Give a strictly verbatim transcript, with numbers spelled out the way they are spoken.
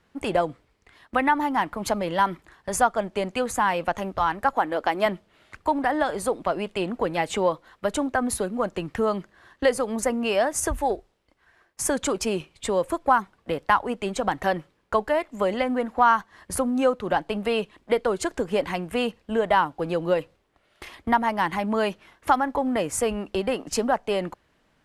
tỷ đồng. Vào năm hai nghìn không trăm mười lăm, do cần tiền tiêu xài và thanh toán các khoản nợ cá nhân, Cung đã lợi dụng vào uy tín của nhà chùa và trung tâm Suối Nguồn Tình Thương, lợi dụng danh nghĩa sư phụ, sư trụ trì chùa Phước Quang để tạo uy tín cho bản thân, cấu kết với Lê Nguyên Khoa, dùng nhiều thủ đoạn tinh vi để tổ chức thực hiện hành vi lừa đảo của nhiều người. Năm hai nghìn không trăm hai mươi, Phạm Văn Cung nảy sinh ý định chiếm đoạt tiền